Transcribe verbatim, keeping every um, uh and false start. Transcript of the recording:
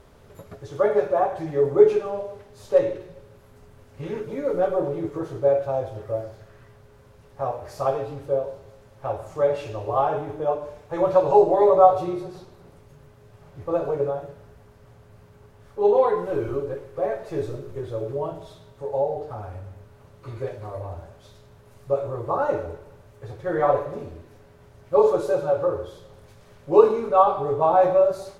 is to bring us back to the original state. Do you, do you remember when you first were baptized into Christ? How excited you felt? How fresh and alive you felt? How you want to tell the whole world about Jesus? You feel that way tonight? Well, the Lord knew that baptism is a once-for-all time event in our lives. But revival is a periodic need. Notice what it says in that verse. Will you not revive us